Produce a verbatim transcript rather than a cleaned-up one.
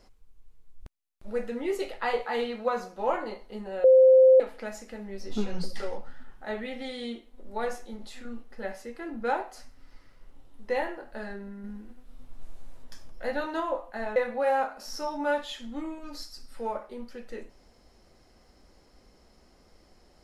With the music, I, I was born in, in a of classical musicians, mm-hmm. so I really was into classical, but then um, I don't know, uh, there were so much rules for interpreting